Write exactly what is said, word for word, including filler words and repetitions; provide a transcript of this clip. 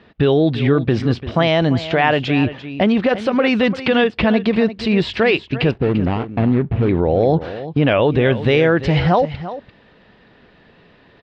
build your business plan and strategy, and you've got somebody that's going to kind of give it to you straight because they're not on your payroll. You know, they're there to help.